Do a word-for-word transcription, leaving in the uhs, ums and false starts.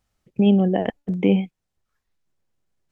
اتنين ولا قد ايه؟